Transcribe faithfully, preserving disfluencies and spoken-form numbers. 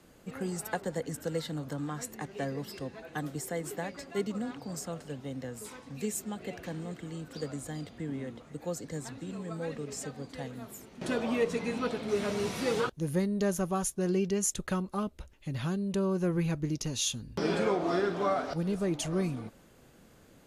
increased after the installation of the mast at the rooftop, and besides that, they did not consult the vendors. This market cannot live to the designed period because it has been remodeled several times. The vendors have asked the leaders to come up and handle the rehabilitation. Whenever it rains,